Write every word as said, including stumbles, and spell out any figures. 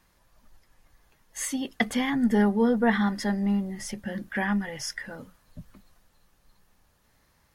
She attended the Wolverhampton Municipal Grammar School.